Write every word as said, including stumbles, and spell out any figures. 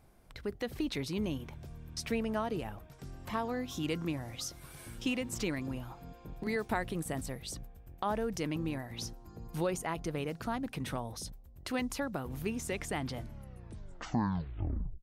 with the features you need. Streaming audio, power heated mirrors, heated steering wheel, rear parking sensors, auto dimming mirrors, voice activated climate controls, twin turbo V six engine.